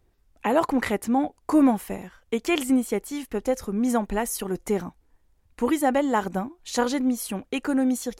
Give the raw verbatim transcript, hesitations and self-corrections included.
Alors concrètement, comment faire et quelles initiatives peuvent être mises en place sur le terrain ? Pour Isabelle Lardin, chargée de mission économie circulaire